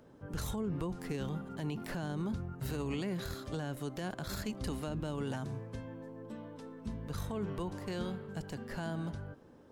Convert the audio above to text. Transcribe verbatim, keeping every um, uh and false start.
בכל בוקר אני קם והולך לעבודה הכי טובה בעולם. בכל בוקר אתה קם